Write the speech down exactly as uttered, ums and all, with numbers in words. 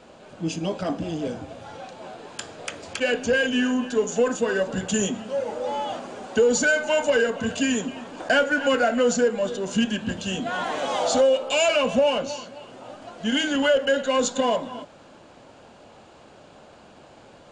We should not campaign here. They tell you to vote for your pikin. To say vote for your pikin, every mother knows they must to feed the pikin. So all of us, the reason why make us come